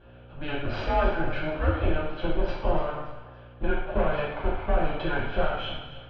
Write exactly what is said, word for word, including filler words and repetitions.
The other side, which we're working up through this bond in a quiet, proprietary fashion.